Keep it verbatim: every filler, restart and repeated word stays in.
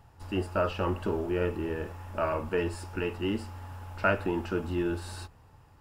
to install SHOM tool where the uh, base plate is. Try to introduce